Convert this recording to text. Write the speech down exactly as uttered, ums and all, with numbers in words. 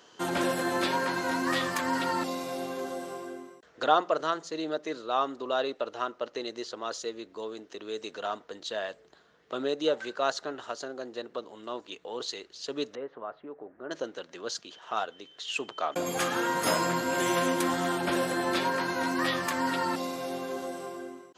ग्राम प्रधान श्रीमती राम दुलारी, प्रधान प्रतिनिधि समाज सेवी गोविंद त्रिवेदी, ग्राम पंचायत पमेदिया विकासखंड हसनगंज जनपद उन्नाव की ओर से सभी देशवासियों को गणतंत्र दिवस की हार्दिक शुभकामनाएं।